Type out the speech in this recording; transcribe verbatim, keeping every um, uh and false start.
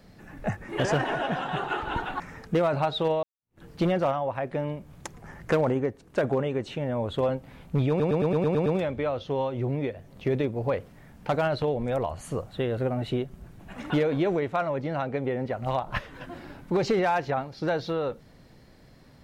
是。另外他说，今天早上我还跟跟我的一个在国内一个亲人我说，你永永永永永永远不要说永远，绝对不会。他刚才说我们有老四，所以这个东西也也违反了我经常跟别人讲的话。不过谢谢阿强，实在是